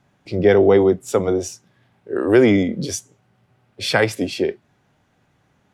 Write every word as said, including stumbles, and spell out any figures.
can get away with some of this really just shiesty shit.